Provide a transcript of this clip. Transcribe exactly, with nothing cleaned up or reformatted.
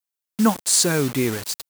Not so, dearest.